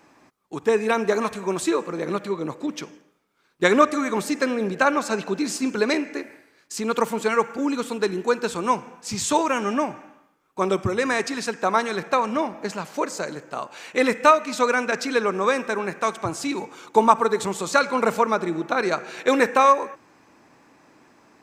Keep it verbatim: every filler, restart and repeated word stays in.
Ustedes dirán diagnóstico conocido, pero diagnóstico que no escucho. Diagnóstico que consiste en invitarnos a discutir simplemente si nuestros funcionarios públicos son delincuentes o no, si sobran o no. Cuando el problema de Chile es el tamaño del Estado, no, es la fuerza del Estado. El Estado que hizo grande a Chile en los noventa era un Estado expansivo, con más protección social, con reforma tributaria. Es un Estado